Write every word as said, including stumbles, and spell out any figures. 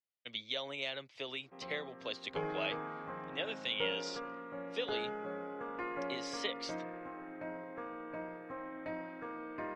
Going to be yelling at them. Philly, terrible place to go play. And the other thing is, Philly is sixth